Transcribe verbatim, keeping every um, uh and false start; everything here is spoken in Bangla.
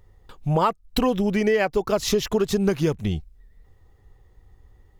মাত্র দুদিনে এত কাজ শেষ করেছেন নাকি আপনি?